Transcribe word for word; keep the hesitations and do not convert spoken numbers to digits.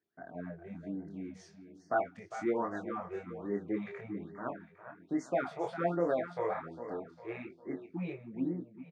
eh, di, di, di spartizione, no, del, del, del clima, si sta spostando verso l'alto e, e quindi